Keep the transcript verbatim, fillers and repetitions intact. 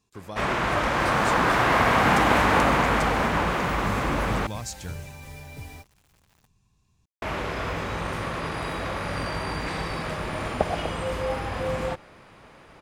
Provided Lost Journey.